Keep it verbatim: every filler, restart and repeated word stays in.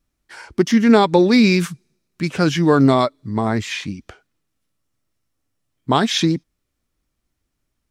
But you do not believe because you are not my sheep. My sheep